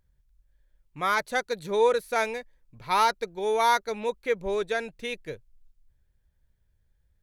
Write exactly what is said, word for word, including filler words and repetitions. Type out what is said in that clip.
माछक झोर सङ्ग भात गोवाक मुख्य भोजन थिक।